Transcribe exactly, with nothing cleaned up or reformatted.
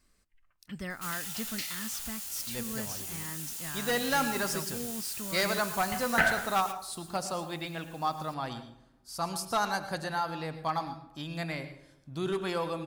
There are different aspects to it and uh, ഇതെല്ലാം നിരസിച്ച് കേവലം പഞ്ചനക്ഷത്ര സുഖ സൗകര്യങ്ങൾക്ക് മാത്രമായി സംസ്ഥാന ഖജനാവിലെ പണം ഇങ്ങനെ ദുരുപയോഗം